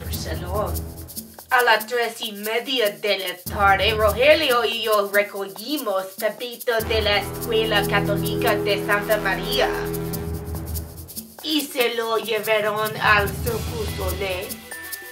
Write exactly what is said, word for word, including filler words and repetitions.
Shalom. A las tres y media de la tarde, Rogelio y yo recogimos Pepito de la Escuela Católica de Santa María y se lo llevaron al Circus Soleil.